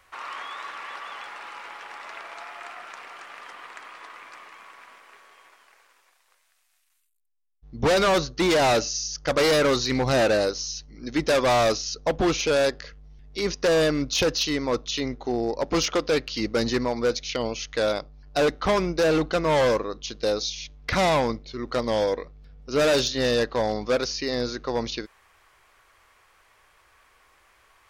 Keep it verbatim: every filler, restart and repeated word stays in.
Buenos dias, caballeros i mujeres. Witam was Opuszek i w tym trzecim odcinku Opuszkoteki będziemy omawiać książkę El Conde Lucanor, czy też Count Lucanor, zależnie jaką wersję językową się